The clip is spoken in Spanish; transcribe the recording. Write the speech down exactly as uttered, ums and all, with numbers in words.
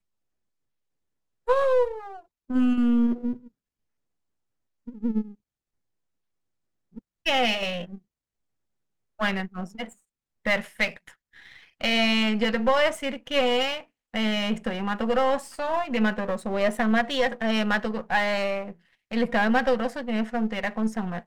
Mm, ok. Bueno, entonces, perfecto. Eh, yo te puedo decir que eh, estoy en Mato Grosso y de Mato Grosso voy a San Matías. Eh, Mato- eh, el estado de Mato Grosso tiene frontera con San, Ma-